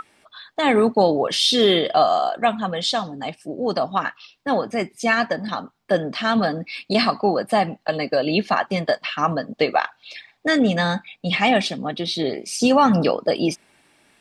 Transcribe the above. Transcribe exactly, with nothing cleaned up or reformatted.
那如果我是呃让他们上门来服务的话，那我在家等他等他们也好过我在呃那个理发店等他们，对吧？那你呢？你还有什么就是希望有的意思？